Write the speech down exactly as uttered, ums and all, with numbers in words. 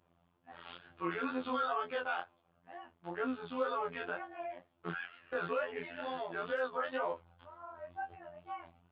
¿Por qué no se sube a la banqueta? ¿Por qué no se sube a la banqueta? El dueño, yo soy el dueño.